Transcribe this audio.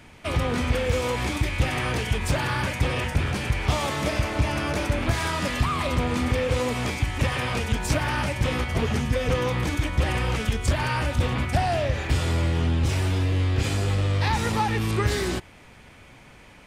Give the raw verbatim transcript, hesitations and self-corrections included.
Everybody scream!